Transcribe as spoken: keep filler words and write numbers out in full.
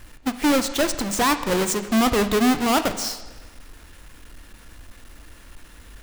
It feels just exactly as if Mother didn't love us.